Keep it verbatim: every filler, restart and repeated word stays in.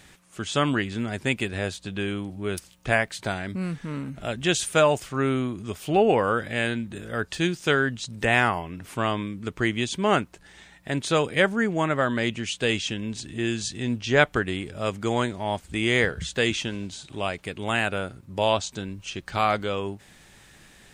for some reason, I think it has to do with tax time, mm-hmm. uh, just fell through the floor and are two-thirds down from the previous month. And so every one of our major stations is in jeopardy of going off the air. Stations like Atlanta, Boston, Chicago,